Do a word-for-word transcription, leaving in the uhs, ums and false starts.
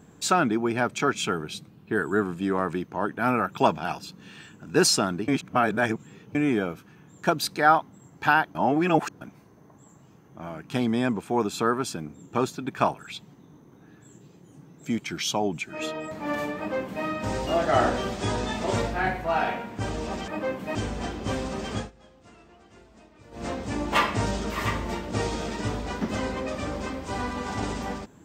Sunday we have church service here at Riverview R V Park down at our clubhouse. This Sunday is by the community of Cub Scout pack. Oh, we know uh, came in before the service and posted the colors. Future soldiers. Look our pack flag.